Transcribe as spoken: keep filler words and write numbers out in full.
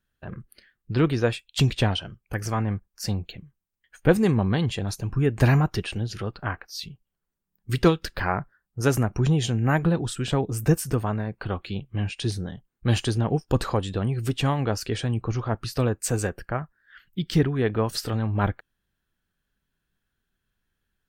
drugi zaś cinkciarzem, tak zwanym cynkiem. W pewnym momencie następuje dramatyczny zwrot akcji. Witold K. zezna później, że nagle usłyszał zdecydowane kroki mężczyzny. Mężczyzna ów podchodzi do nich, wyciąga z kieszeni kożucha pistolet C Z K i kieruje go w stronę Marka.